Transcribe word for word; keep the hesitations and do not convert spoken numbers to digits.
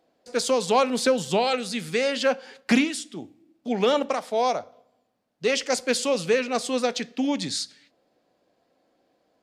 as pessoas olhem nos seus olhos e vejam Cristo pulando para fora. Deixe que as pessoas vejam nas suas atitudes